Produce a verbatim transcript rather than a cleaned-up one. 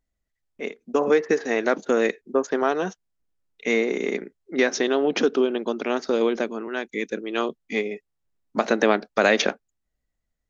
eh, dos veces en el lapso de dos semanas. Eh, y hace no mucho tuve un encontronazo de vuelta con una que terminó eh, bastante mal para ella.